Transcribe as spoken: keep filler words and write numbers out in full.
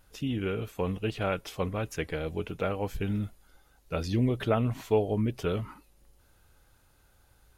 Die von Richard von Weizsäcker wurde daraufhin das Junge Clan Forum Mitte.